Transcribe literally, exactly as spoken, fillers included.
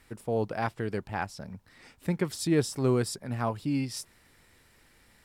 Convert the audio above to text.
fold after their passing. Think of C S Lewis and how he